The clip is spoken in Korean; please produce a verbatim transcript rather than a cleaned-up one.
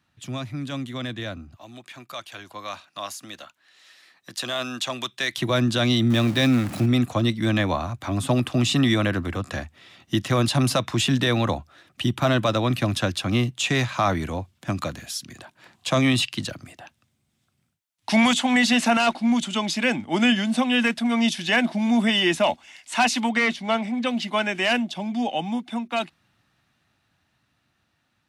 중앙행정기관에 대한 업무평가 결과가 나왔습니다. 지난 정부 때 기관장이 임명된 국민권익위원회와 방송통신위원회를 비롯해 이태원 참사 부실 대응으로 비판을 받아온 경찰청이 최하위로 평가됐습니다. 정윤식 기자입니다. 국무총리실 산하 국무조정실은 오늘 윤석열 대통령이 주재한 국무회의에서 사십오 개 중앙행정기관에 대한 정부 업무평가